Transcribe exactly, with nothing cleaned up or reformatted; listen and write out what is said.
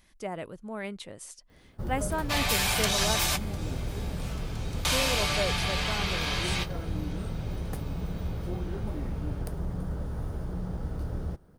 at it with more interest, but I saw nothing save a lot of cool little boats like gondolas.